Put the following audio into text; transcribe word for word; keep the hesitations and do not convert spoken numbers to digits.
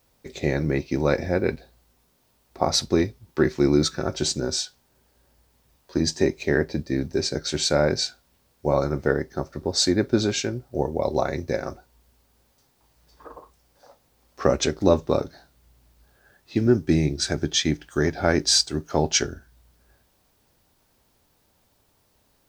It can make you lightheaded, possibly briefly lose consciousness. Please take care to do this exercise while in a very comfortable seated position or while lying down. Project Lovebug. Human beings have achieved great heights through culture.